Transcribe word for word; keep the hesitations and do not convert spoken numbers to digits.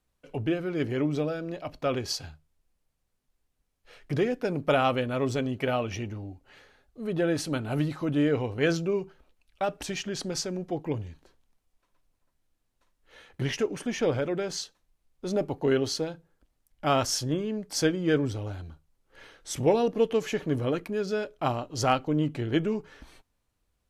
objevili v Jeruzalémě a ptali se: Kde je ten právě narozený král Židů? Viděli jsme na východě jeho hvězdu a přišli jsme se mu poklonit. Když to uslyšel Herodes, znepokojil se a s ním celý Jeruzalém. Svolal proto všechny velekněze a zákonníky lidu